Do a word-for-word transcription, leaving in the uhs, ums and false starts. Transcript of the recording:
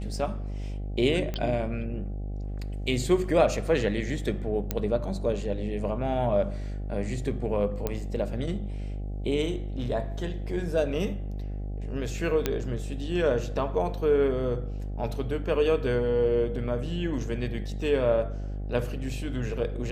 tout ça. Et, euh, et sauf que à chaque fois, j'allais juste pour, pour des vacances, quoi. J'allais vraiment euh, juste pour, pour visiter la famille. Et il y a quelques années, je me suis, je me suis dit, euh, j'étais un peu entre, euh, entre deux périodes euh, de ma vie où je venais de quitter euh, l'Afrique du Sud où je, où